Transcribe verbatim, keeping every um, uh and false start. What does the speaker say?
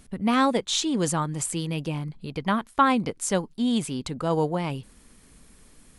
But now that she was on the scene again, he did not find it so easy to go away.